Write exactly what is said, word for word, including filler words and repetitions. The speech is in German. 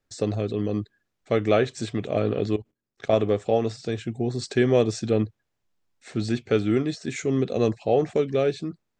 dann halt und man vergleicht sich mit allen. Also gerade bei Frauen ist das, denke ich, ein großes Thema, dass sie dann für sich persönlich sich schon mit anderen Frauen vergleichen